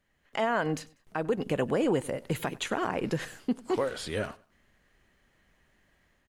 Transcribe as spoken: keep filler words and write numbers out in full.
And I wouldn't get away with it if I tried. Of course, yeah.